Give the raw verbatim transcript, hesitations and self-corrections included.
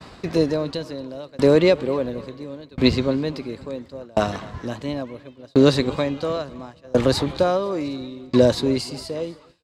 Tengo chance en las dos categorías, pero bueno, el objetivo nuestro principalmente que jueguen todas la, las nenas, por ejemplo, las sub doce que jueguen todas, más allá del resultado, y la sub dieciséis